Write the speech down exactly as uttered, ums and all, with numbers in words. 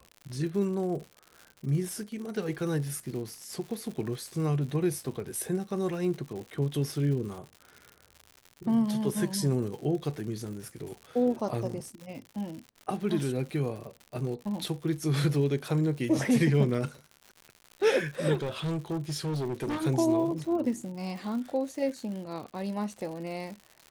自分の水着まではいかないですけど、そこそこ露出のあるドレスとかで背中のラインとかを強調するような、うんちょっとセクシーなものが多かったイメージなんですけど、多かったであの、すね。うん。アブリルだけは、あの、うん。直立不動で髪の毛いじってるような、なんか反抗期少女みたいな反感じの、抗、そうですね。反抗精神がありましたよね。